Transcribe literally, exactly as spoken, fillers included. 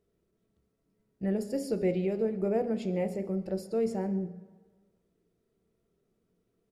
Nello stesso periodo il governo cinese contrastò i santi